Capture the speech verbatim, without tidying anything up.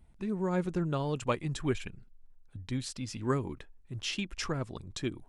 They arrive at their knowledge by intuition, a deuced easy road, and cheap traveling too.